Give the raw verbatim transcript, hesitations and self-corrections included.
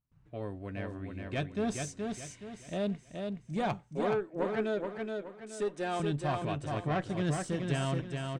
or whenever, or whenever you get this, get this, and and yeah, we're we're gonna we're gonna sit down sit and talk about this. Like we're actually gonna sit down down